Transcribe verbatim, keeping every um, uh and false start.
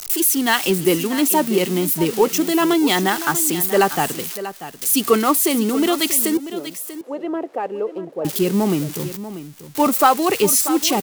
La oficina es de lunes a viernes de ocho de la mañana a seis de la tarde. Si conoce el número de extensión, puede marcarlo en cualquier momento. Por favor, escucha